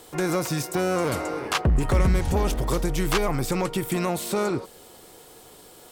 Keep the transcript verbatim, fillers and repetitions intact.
Des assisteurs, ils collent à mes poches pour gratter du verre, mais c'est moi qui finance seul.